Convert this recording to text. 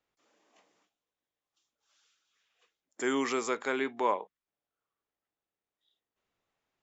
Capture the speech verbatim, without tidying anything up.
ты уже заколебал